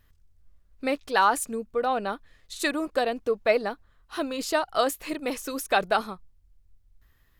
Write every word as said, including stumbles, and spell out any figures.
ਮੈਂ ਕਲਾਸ ਨੂੰ ਪੜ੍ਹਾਉਣਾ ਸ਼ੁਰੂ ਕਰਨ ਤੋਂ ਪਹਿਲਾਂ ਹਮੇਸ਼ਾ ਅਸਥਿਰ ਮਹਿਸੂਸ ਕਰਦਾ ਹਾਂ।